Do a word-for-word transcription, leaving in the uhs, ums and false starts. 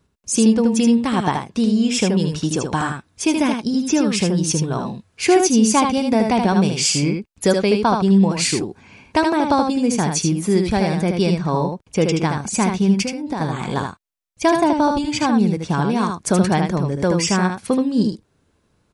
新东京大阪第一生命啤酒吧现在依旧生意兴隆。说起夏天的代表美食，则非刨冰莫属。当卖刨冰的小旗子飘扬在店头，就知道夏天真的来了。浇在刨冰上面的调料，从传统的豆沙、蜂蜜、